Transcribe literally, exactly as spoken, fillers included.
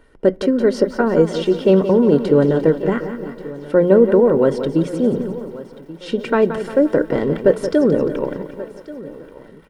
But to her surprise she came only to another back, for no door was to be seen. She tried the further end, but still no door.